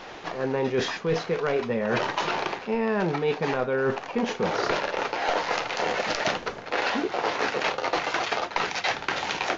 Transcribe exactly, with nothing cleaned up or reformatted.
and then just twist it right there, and make another pinch twist.